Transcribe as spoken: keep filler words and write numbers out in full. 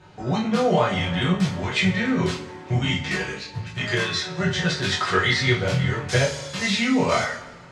We know why you do what you do. We get it. Because we're just as crazy about your pet as you are.